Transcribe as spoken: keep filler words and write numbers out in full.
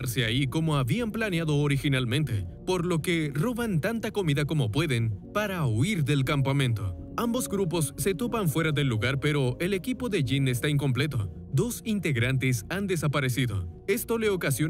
ahí como habían planeado originalmente, por lo que roban tanta comida como pueden para huir del campamento. Ambos grupos se topan fuera del lugar, pero el equipo de Jin está incompleto. Dos integrantes han desaparecido. Esto le ocasiona